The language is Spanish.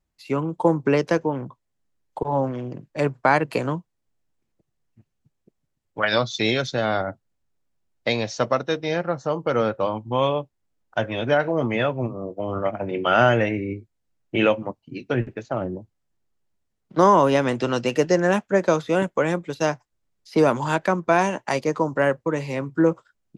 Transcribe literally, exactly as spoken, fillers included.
completa con, con el parque, ¿no? Bueno, sí, o sea, en esa parte tienes razón, pero de todos modos, a ti no te da como miedo con, con los animales y, y los mosquitos y qué sabes, ¿no? No, obviamente uno tiene que tener las precauciones, por ejemplo, o sea, si vamos a acampar, hay que comprar, por ejemplo,